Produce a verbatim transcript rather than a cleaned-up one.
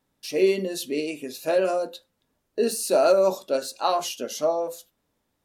schönes, weiches Fell hat, ist sie auch das erste Schaf,